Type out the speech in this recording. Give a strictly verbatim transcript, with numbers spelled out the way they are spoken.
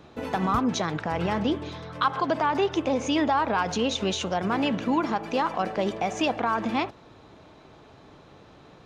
तमाम जानकारियां दी। आपको बता दें कि तहसीलदार राजेश विश्वकर्मा ने भ्रूण हत्या और कई ऐसे अपराध हैं